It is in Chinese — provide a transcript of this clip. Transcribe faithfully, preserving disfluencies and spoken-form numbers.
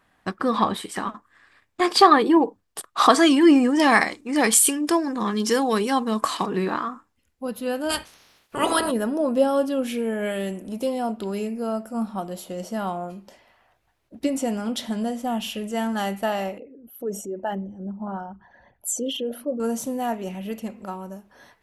呃更好的学校，那这样又好像又有点儿有点儿心动呢。你觉得我要不要考虑啊？我觉得，如果你的目标就是一定要读一个更好的学校，并且能沉得下时间来再复习半年的话，其实复读的性价比还是挺高的。